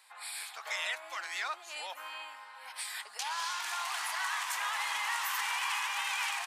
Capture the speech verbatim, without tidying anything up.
¿Esto qué es, por Dios? Oh.